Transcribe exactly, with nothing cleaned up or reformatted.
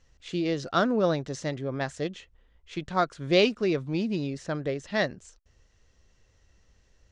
She is unwilling to send you a message. She talks vaguely of meeting you some days hence.